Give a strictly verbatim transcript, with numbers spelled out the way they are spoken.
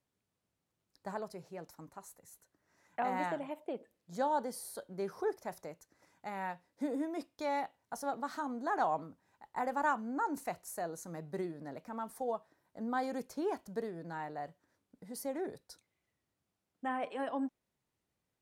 Det här låter ju helt fantastiskt. Ja, visst är det häftigt? Ja, det är, så, det är sjukt häftigt. Eh, hur, hur mycket, alltså vad, vad handlar det om? Är det varannan fettcell som är brun eller kan man få en majoritet bruna eller hur ser det ut? Nej, om